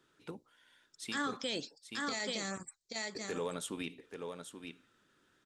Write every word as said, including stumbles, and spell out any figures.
Sí, Ah, ok. porque sí, Ah, ok. Ya, ya, ya, te ya. lo van a subir, te lo van a subir.